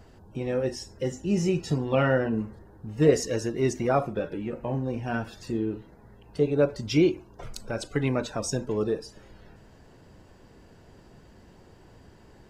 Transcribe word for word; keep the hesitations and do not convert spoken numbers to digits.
You know, it's as easy to learn this as it is the alphabet, but you only have to take it up to G. That's pretty much how simple it is.